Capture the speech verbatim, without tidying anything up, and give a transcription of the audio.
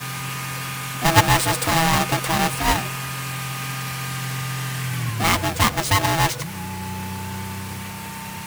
Revelation twenty-one and twenty-three. Matthew chapter seven verse